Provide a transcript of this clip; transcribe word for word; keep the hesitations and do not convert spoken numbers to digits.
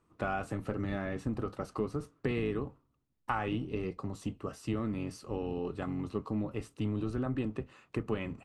dadas a enfermedades, entre otras cosas, pero hay eh, como situaciones o llamémoslo como estímulos del ambiente que pueden